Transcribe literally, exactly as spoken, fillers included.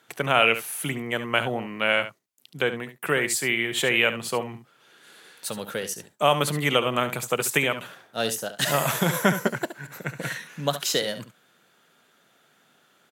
Den här flingen med hon, den crazy tjejen som... Som var crazy. Ja, men som gillade när han kastade sten. Ja, just det. Ja. Mac-tjejen.